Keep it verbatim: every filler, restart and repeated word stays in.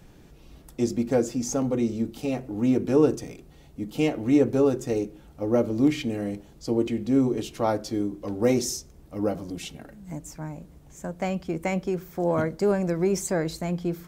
is because he's somebody you can't rehabilitate. You can't rehabilitate a revolutionary, so what you do is try to erase a revolutionary. That's right. So thank you. Thank you for doing the research. Thank you for